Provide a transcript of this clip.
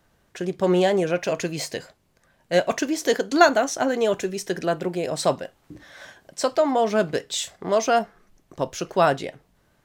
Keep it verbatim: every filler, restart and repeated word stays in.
czyli pomijanie rzeczy oczywistych. Oczywistych dla nas, ale nieoczywistych dla drugiej osoby. Co to może być? Może po przykładzie.